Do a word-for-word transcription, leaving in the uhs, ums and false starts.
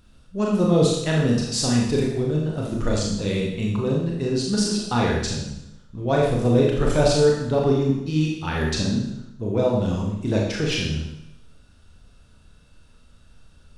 One of the most eminent scientific women of the present day in England is Missus Ayrton, the wife of the late Professor W E Ayrton, the well-known electrician.